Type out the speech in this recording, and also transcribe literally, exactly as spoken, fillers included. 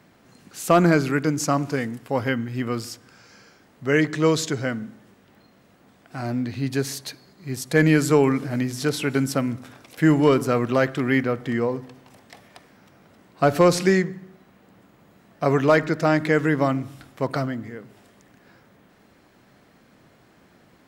son has written something for him. He was very close to him. And he just, he's ten years old, and he's just written some few words I would like to read out to you all. I firstly, I would like to thank everyone for coming here.